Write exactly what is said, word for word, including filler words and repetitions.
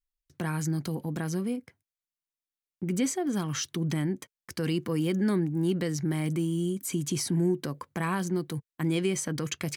S prázdnotou obrazoviek? Kde sa vzal študent, ktorý po jednom dni bez médií cíti smútok, prázdnotu a nevie sa dočkať